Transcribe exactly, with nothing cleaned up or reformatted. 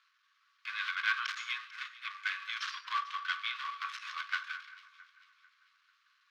En el verano siguiente emprendió su corto camino hacia la cátedra.